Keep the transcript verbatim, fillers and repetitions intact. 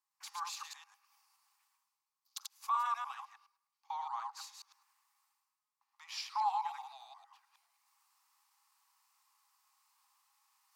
proceed. Finally, Paul writes, be strong in the Lord